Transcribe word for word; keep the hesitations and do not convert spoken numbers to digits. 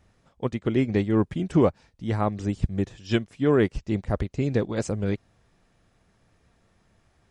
Und die Kollegen der European Tour, die haben sich mit Jim Furyk, dem Kapitän der U S-Amerikaner,